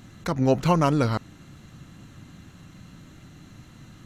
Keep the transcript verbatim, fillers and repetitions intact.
กับงบเท่านั้นเหรอครับ